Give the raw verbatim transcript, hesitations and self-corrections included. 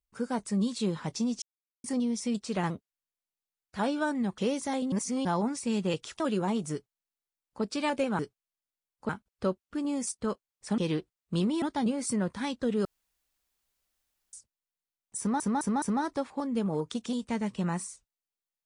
くがつにじゅうはちにち、ニュース一覧。台湾の経済ニュースが音声で聞き取りワイズ。こちらでは、トップニュースと、その耳の他ニュースのタイトルを、スマスマスマスマートフォンでもお聞きいただけます。